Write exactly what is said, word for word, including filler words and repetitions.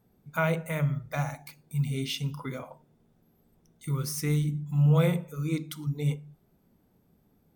I am back in Haitian Creole. You will say moi retourné.